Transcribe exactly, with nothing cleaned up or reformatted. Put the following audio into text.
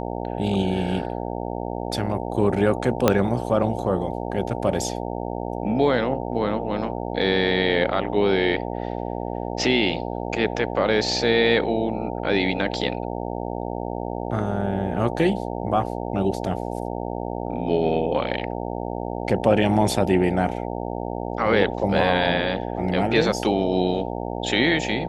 Y se me ocurrió que podríamos jugar un juego. ¿Qué te parece? Bueno, bueno, bueno. Eh, algo de... Sí, ¿qué te parece un adivina quién? Ah, ok, va, me gusta. Bueno, ¿Qué podríamos adivinar? a ver, ¿Algo como eh, empieza animales? tú. Sí, sí,